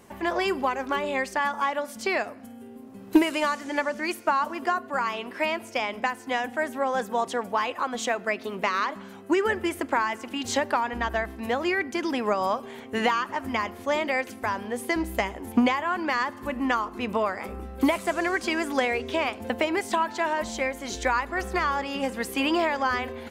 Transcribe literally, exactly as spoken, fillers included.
Definitely one of my hairstyle idols too. Moving on to the number three spot, we've got Bryan Cranston, best known for his role as Walter White on the show Breaking Bad. We wouldn't be surprised if he took on another familiar diddly role, that of Ned Flanders from The Simpsons. Ned on meth would not be boring. Next up at number two is Larry King. The famous talk show host shares his dry personality, his receding hairline,